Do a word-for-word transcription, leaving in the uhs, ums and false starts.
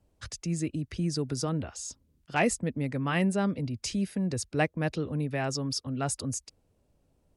macht diese E P so besonders? Reist mit mir gemeinsam in die Tiefen des Black Metal-Universums und lasst uns